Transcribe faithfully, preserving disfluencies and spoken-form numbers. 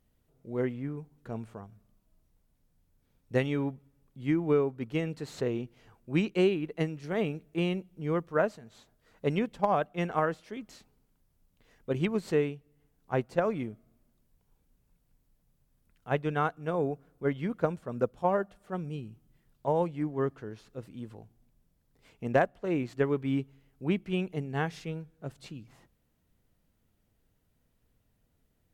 where you come from. Then you you will begin to say, we ate and drank in your presence, and you taught in our streets. But he will say, I tell you, I do not know where you come from. Depart from me, all you workers of evil. In that place there will be weeping and gnashing of teeth.